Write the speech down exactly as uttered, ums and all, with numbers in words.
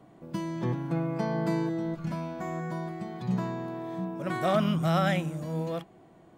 When I've done my work,